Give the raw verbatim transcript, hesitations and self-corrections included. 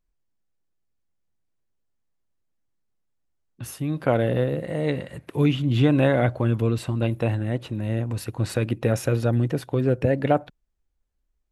Sim, cara, é, é- hoje em dia, né, com a evolução da internet, né, você consegue ter acesso a muitas coisas até gratuitas